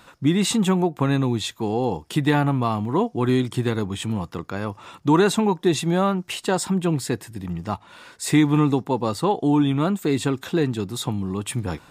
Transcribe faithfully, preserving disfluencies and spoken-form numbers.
미리 신청곡 보내놓으시고 기대하는 마음으로 월요일 기다려보시면 어떨까요? 노래 선곡되시면 피자 삼 종 세트 드립니다. 세 분을 더 뽑아서 올인원 페이셜 클렌저도 선물로 준비할게요.